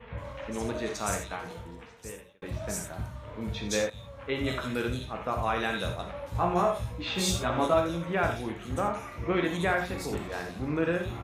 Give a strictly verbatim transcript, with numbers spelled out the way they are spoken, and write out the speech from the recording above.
Yine ona cesaretlendirdim. İstemeden. Bunun içinde en yakınların, hatta ailem de var. Ama işin, yani madalyonun diğer boyutunda böyle bir gerçek oldu yani. Bunları